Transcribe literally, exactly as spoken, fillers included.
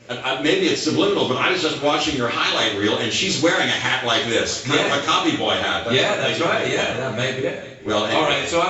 Uh, maybe it's subliminal, but I was just watching your highlight reel, and she's wearing a hat like this, kind yeah. of a copy boy hat. That's yeah, that's right. Yeah, that may be it. Well, anyway. All right. So.